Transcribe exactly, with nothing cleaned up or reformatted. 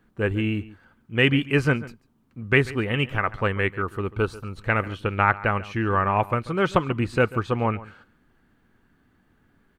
that he maybe isn't basically any kind of playmaker for the Pistons, kind of just a knockdown shooter on offense. And there's something to be said for someone